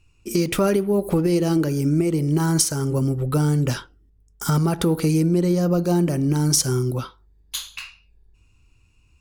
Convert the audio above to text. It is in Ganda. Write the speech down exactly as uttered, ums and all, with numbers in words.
etwalibwa okubeera nga y'emmere ennansangwa mu Buganda. Amatooke y'emmere y'Abaganda nnansangwa.